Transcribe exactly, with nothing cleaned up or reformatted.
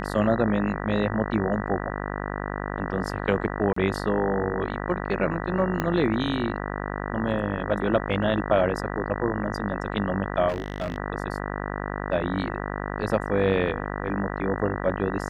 zona también me desmotivó un poco. Entonces creo que por eso, y porque realmente no, no le vi, no me valió la pena el pagar esa cuota por una enseñanza que no me estaba gustando. Entonces, de ahí, ese fue el motivo por el cual yo decidí